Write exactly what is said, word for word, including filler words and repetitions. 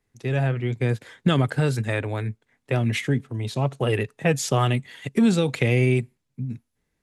Did I have a Dreamcast? No, my cousin had one down the street from me, so I played it. Had Sonic. It was okay.